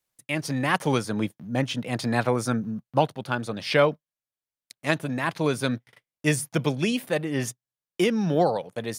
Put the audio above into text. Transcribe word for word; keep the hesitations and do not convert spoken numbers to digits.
antinatalism. We've mentioned antinatalism multiple times on the show. Antinatalism is the belief that it is immoral, that is